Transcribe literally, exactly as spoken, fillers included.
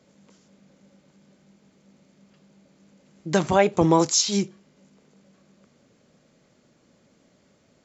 давай помолчи